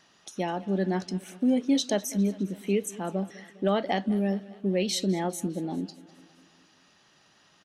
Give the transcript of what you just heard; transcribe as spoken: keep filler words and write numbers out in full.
Die Art wurde nach dem früher hier stationierten Befehlshaber Lord Admiral Horatio Nelson benannt.